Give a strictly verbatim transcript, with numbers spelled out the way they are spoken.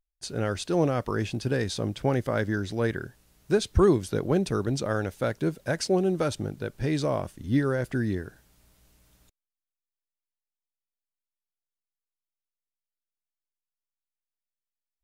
and are still in operation today, some twenty-five years later. This proves that wind turbines are an effective, excellent investment that pays off year after year.